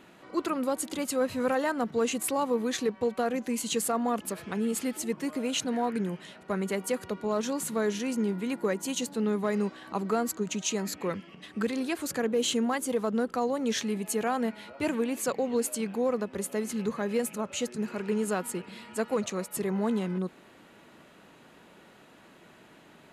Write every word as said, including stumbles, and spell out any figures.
Утром двадцать третьего февраля на площадь Славы вышли полторы тысячи самарцев. Они несли цветы к вечному огню в память о тех, кто положил свои жизни в Великую Отечественную войну, афганскую, чеченскую. К горельефу скорбящей матери в одной колонне шли ветераны, первые лица области и города, представители духовенства, общественных организаций. Закончилась церемония минут